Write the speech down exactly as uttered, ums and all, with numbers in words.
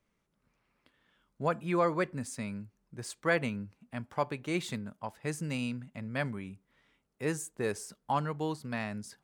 What you are witnessing, the spreading and propagation of his name and memory, is this honorable man's